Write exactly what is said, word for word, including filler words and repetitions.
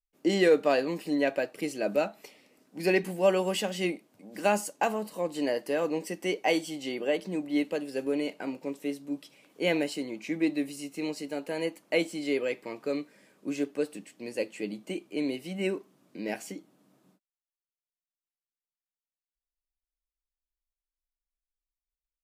et euh, par exemple il n'y a pas de prise là-bas, vous allez pouvoir le recharger grâce à votre ordinateur. Donc c'était I T Jailbreak. N'oubliez pas de vous abonner à mon compte Facebook et à ma chaîne YouTube et de visiter mon site internet I T jailbreak point com où je poste toutes mes actualités et mes vidéos. Merci.